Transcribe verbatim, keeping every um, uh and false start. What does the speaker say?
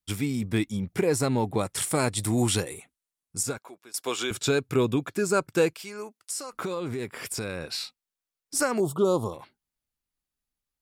drzwi, by impreza mogła trwać dłużej. Zakupy spożywcze, produkty z apteki lub cokolwiek chcesz. Zamów Glovo.